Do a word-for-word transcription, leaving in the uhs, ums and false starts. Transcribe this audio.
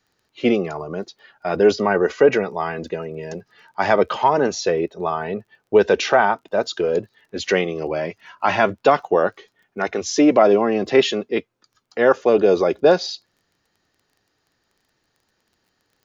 heating element. Uh, there's my refrigerant lines going in. I have a condensate line with a trap, that's good, is draining away. I have ductwork, and I can see by the orientation, it, airflow goes like this,